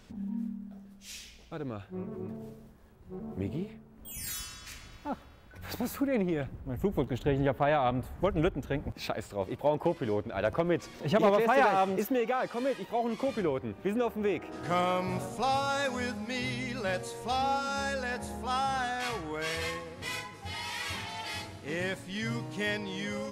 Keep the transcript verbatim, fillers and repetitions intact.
Warte mal. Miggi? Ach, was machst du denn hier? Mein Flug wurde gestrichen, ich hab Feierabend. Wollte einen Lütten trinken. Scheiß drauf, ich brauche einen Co-Piloten, Alter, komm mit. Ich habe aber Feierabend. Ist mir egal, komm mit, ich brauche einen Co-Piloten. Wir sind auf dem Weg. Come fly with me, let's fly, let's fly away. If you can, you